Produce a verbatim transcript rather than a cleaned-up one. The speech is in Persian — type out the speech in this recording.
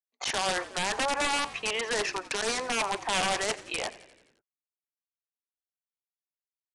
شارژ نداره، پریزشون جای نامتعارفیه.